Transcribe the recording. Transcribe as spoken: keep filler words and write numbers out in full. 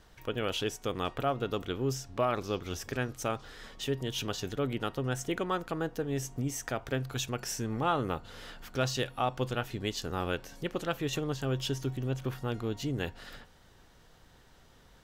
ponieważ jest to naprawdę dobry wóz, bardzo dobrze skręca, świetnie trzyma się drogi, natomiast jego mankamentem jest niska prędkość maksymalna. W klasie A potrafi mieć nawet, nie potrafi osiągnąć nawet trzysta kilometrów na godzinę.